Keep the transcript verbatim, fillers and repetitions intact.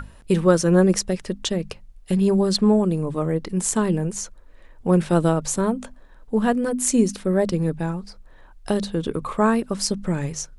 It was an unexpected check, and he was mourning over it in silence, when Father Absinthe, who had not ceased ferreting about, uttered a cry of surprise.